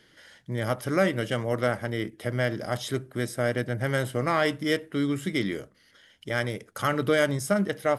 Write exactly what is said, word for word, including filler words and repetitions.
Şimdi hatırlayın hocam, orada hani temel açlık vesaireden hemen sonra aidiyet duygusu geliyor. Yani karnı doyan insan etrafında